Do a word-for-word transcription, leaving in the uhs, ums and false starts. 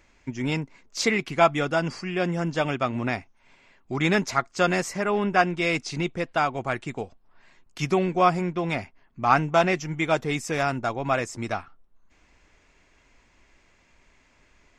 중인 칠 기갑여단 훈련 현장을 방문해 우리는 작전의 새로운 단계에 진입했다고 밝히고 기동과 행동에 만반의 준비가 돼 있어야 한다고 말했습니다.